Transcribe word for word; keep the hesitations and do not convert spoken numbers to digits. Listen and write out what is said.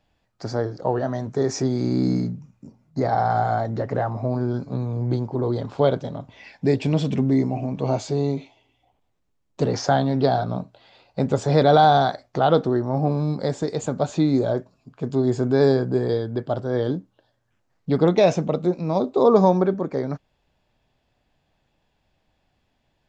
Entonces, obviamente, sí, ya, ya creamos un, un vínculo bien fuerte, ¿no? De hecho, nosotros vivimos juntos hace tres años ya, ¿no? Entonces era la, claro, tuvimos un, ese, esa pasividad que tú dices de, de, de parte de él. Yo creo que hace parte, no de todos los hombres, porque hay unos,